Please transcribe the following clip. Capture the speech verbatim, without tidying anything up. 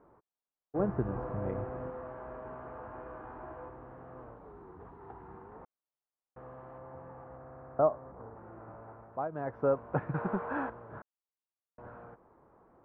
Coincidence to me. Oh, bye, Max Up.